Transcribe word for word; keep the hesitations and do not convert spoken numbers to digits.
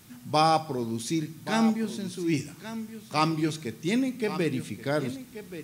va a producir cambios en su vida, cambios que tienen que verificar